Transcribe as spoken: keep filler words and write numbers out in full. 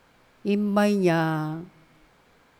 因乜呀